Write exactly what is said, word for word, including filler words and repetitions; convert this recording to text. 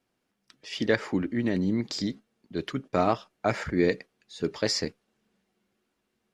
Fit la foule unanime qui, de toutes parts, affluait, se pressait.